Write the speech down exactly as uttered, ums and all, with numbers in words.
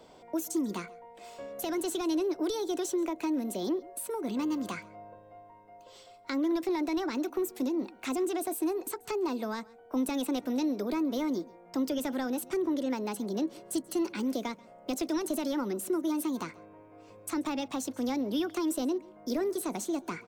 오수지입니다. 세 번째 시간에는 우리에게도 심각한 문제인 스모그를 만납니다. 악명 높은 런던의 완두콩스프는 가정집에서 쓰는 석탄 난로와 공장에서 내뿜는 노란 매연이 동쪽에서 불어오는 습한 공기를 만나 생기는 짙은 안개가 며칠 동안 제자리에 머문 스모그 현상이다. 천팔백팔십구 년 뉴욕타임스에는 이런 기사가 실렸다.